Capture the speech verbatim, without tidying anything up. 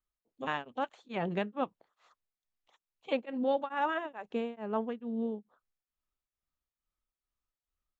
มาก ก็เถียงกันแบบ เถียงกันโบ๊ะบ๊ะมากอะแก ลองไปดู